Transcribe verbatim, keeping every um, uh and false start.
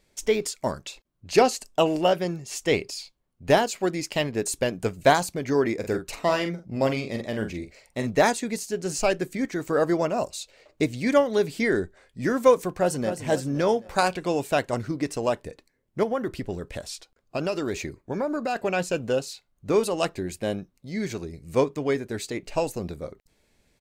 States aren't. Just eleven states. That's where these candidates spent the vast majority of their time, money, and energy. And that's who gets to decide the future for everyone else. If you don't live here, your vote for president has no practical effect on who gets elected. No wonder people are pissed. Another issue. Remember back when I said this? Those electors then usually vote the way that their state tells them to vote.